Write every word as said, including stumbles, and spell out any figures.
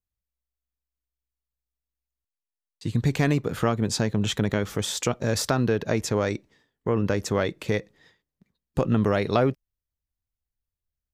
So you can pick any, but for argument's sake, I'm just going to go for a, a standard eight oh eight, Roland eight oh eight kit, put number eight load.